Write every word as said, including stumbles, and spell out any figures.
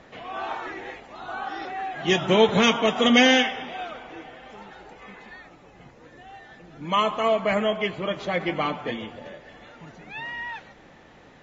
ये धोखा पत्र में माताओं बहनों की सुरक्षा की बात कही है।